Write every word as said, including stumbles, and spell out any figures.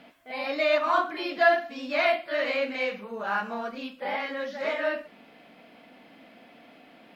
Elle est remplie de fillettes, aimez-vous, Amandine-t-elle, j'ai le